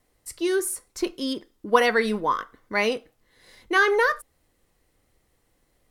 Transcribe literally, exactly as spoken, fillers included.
excuse to eat whatever you want, right? Now, I'm not